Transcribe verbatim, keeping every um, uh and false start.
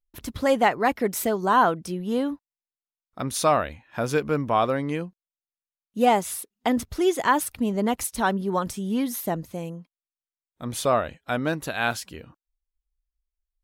to play that record so loud, do you? I'm sorry. Has it been bothering you? Yes, and please ask me the next time you want to use something. I'm sorry. I meant to ask you.